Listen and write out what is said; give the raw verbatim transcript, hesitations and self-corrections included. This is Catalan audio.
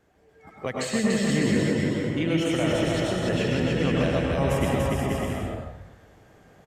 L'accent és lliure i les frases tendeixen a tenir el verb al final.